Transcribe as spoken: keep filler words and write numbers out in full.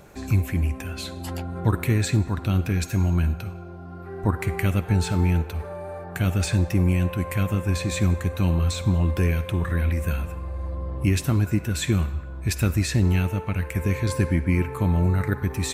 infinitas. ¿Por qué es importante este momento? Porque cada pensamiento, cada sentimiento y cada decisión que tomas moldea tu realidad. Y esta meditación está diseñada para que dejes de vivir como una repetición